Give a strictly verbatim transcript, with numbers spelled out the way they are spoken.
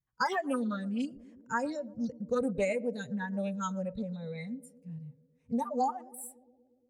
I had no money. I had go to bed without not knowing how I'm going to pay my rent. Got it. Not once.